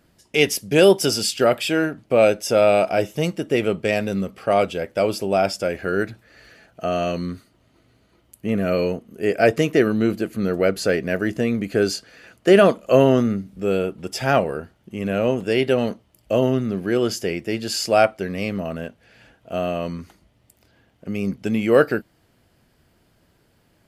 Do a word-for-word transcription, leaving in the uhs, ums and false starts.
It's built as a structure, but uh, I think that they've abandoned the project. That was the last I heard. Um, you know, it, I think they removed it from their website and everything because they don't own the the tower. You know, they don't own the real estate. They just slapped their name on it. Um, I mean, the New Yorker